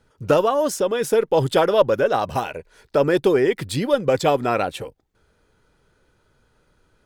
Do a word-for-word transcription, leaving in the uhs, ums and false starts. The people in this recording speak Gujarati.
દવાઓ સમયસર પહોંચાડવા બદલ આભાર. તમે તો એક જીવન બચાવનારા છો.